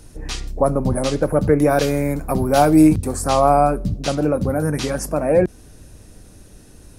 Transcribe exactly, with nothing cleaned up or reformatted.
Cuando Moyano ahorita fue a pelear en Abu Dhabi, yo estaba dándole las buenas energías para él.